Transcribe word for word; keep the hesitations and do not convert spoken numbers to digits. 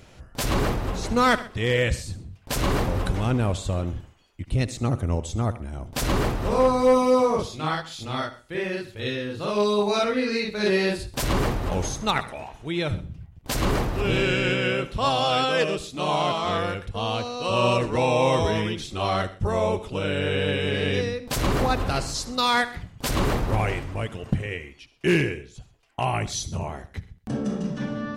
Snark this. Oh, come on now, son. You can't snark an old snark now. Oh, snark, snark, fizz, fizz. Oh, what a relief it is. Oh, snark off, will ya? Lift high the snark, high the roaring snark proclaim. What the snark? Ryan Michael Page is I Snark.